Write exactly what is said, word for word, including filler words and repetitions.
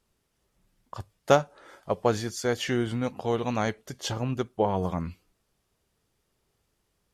Катта оппозициячы өзүнө коюлган айыпты чагым деп баалаган.